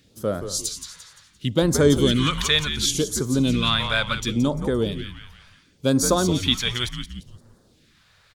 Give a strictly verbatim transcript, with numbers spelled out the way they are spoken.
first. He bent over and looked in at the strips of linen lying there, but did not go in. Then Simon Peter, who was